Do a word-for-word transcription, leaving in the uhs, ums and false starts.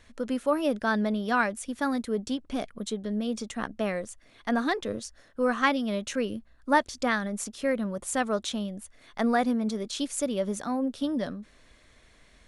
But before he had gone many yards, he fell into a deep pit which had been made to trap bears, and the hunters, who were hiding in a tree, leapt down and secured him with several chains, and led him into the chief city of his own kingdom.